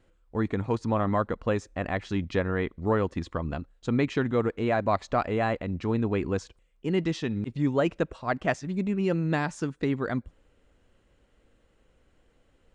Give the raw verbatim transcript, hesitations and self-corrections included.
or you can host them on our marketplace and actually generate royalties from them. So make sure to go to A I box dot A I and join the waitlist. In addition, if you like the podcast, if you could do me a massive favor and